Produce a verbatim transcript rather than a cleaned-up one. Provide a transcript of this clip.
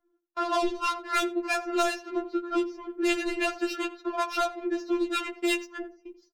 Darauf haben wir Leistungen zu kürzen, wäre der erste Schritt zum Abschaffen des Solidaritätsprinzips.